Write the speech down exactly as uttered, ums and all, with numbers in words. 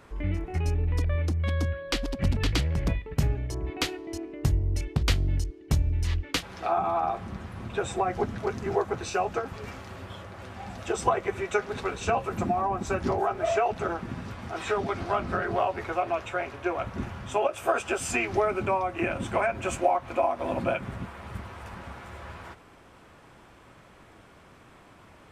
Uh, just like what, what you work with the shelter. Just like if you took me to the shelter tomorrow and said, go run the shelter, I'm sure it wouldn't run very well because I'm not trained to do it. So let's first just see where the dog is. Go ahead and just walk the dog a little bit.